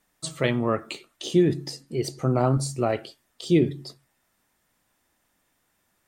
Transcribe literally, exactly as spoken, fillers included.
framework Qt is pronounced like cute.